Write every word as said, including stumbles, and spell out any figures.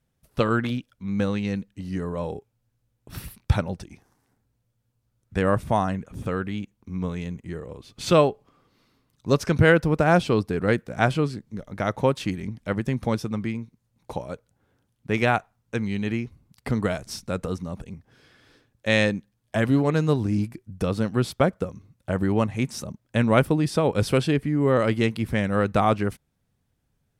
thirty million euro f- penalty. They are fined thirty million euros. So let's compare it to what the Astros did, right? The Astros got caught cheating. Everything points to them being caught. They got immunity. Congrats. That does nothing. And everyone in the league doesn't respect them. Everyone hates them. And rightfully so, especially if you are a Yankee fan or a Dodger fan.